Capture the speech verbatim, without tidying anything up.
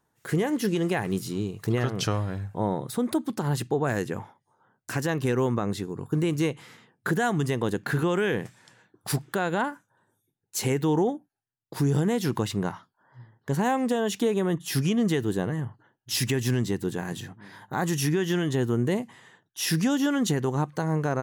그냥 죽이는 게 아니지. 그냥 그렇죠. 예. 어, 손톱부터 하나씩 뽑아야죠. 가장 괴로운 방식으로. 근데 이제 그 다음 문제인 거죠. 그거를 국가가 제도로 구현해 줄 것인가. 그러니까 사형제는 쉽게 얘기하면 죽이는 제도잖아요. 죽여주는 제도죠. 아주. 아주 죽여주는 제도인데 죽여주는 제도가 합당한가라는